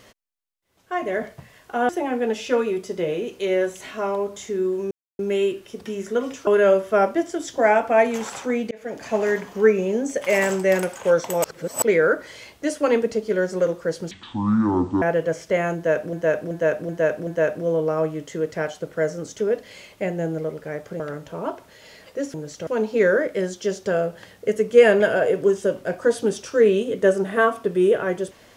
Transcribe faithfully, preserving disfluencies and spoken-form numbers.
Hi there. Uh, the first thing I'm going to show you today is how to make these little out of uh, bits of scrap. I use three different colored greens and then of course lots of clear. This one in particular is a little Christmas tree. I added a stand that that that that that will allow you to attach the presents to it, and then the little guy putting it on top. This one here is just a, it's again, uh, it was a, a Christmas tree. It doesn't have to be. I just